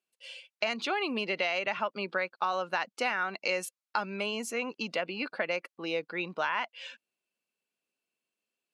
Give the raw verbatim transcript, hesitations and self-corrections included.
And joining me today to help me break all of that down is amazing E W critic Leah Greenblatt.